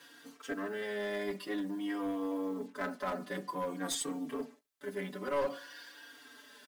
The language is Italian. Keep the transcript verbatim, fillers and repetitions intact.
cioè non è che è il mio cantante, ecco, in assoluto preferito, però